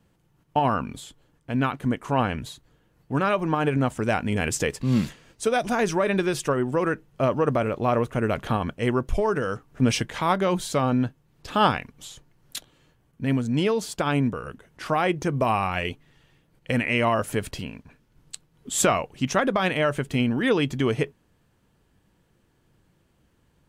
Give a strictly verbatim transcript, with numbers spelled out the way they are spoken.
arms and not commit crimes. We're not open-minded enough for that in the United States. Mm. So that ties right into this story. We wrote, it, uh, wrote about it at louder with crowder dot com. A reporter from the Chicago Sun-Times, name was Neil Steinberg, tried to buy an A R fifteen. So he tried to buy an A R fifteen really to do a hit